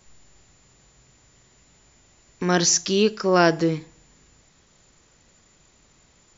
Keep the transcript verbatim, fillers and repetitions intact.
морские клады